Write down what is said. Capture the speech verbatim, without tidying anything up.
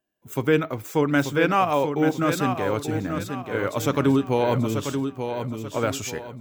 Få, venner, få en masse venner og åbne og sende gaver til hinanden. Og så går det ud på at mødes og være social.